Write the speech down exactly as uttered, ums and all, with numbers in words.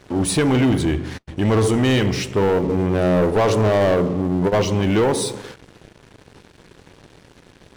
Усе мы людзі, і мы разумеем, што важна, важны лёс